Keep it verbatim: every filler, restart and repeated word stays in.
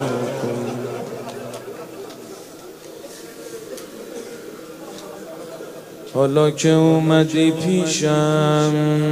حالا که اومدی پیشم